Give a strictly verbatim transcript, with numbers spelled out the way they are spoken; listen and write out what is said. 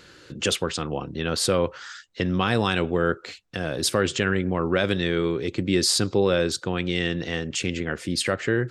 just works on one, you know? So in my line of work, uh, as far as generating more revenue, it could be as simple as going in and changing our fee structure